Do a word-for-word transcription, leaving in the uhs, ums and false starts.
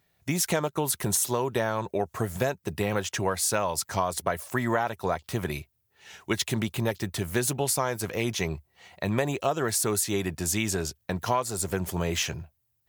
These chemicals can slow down or prevent the damage to our cells caused by free radical activity, which can be connected to visible signs of aging and many other associated diseases and causes of inflammation.